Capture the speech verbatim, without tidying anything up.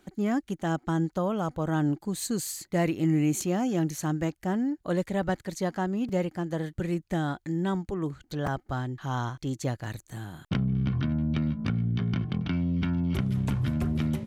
Kita pantau laporan khusus dari Indonesia yang disampaikan oleh kerabat kerja kami dari kantor berita enam puluh delapan H di Jakarta.